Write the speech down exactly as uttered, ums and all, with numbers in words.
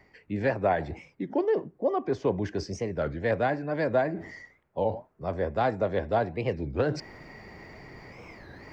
e verdade. E quando, quando a pessoa busca sinceridade e verdade, na verdade, ó, na verdade, da verdade, bem redundante,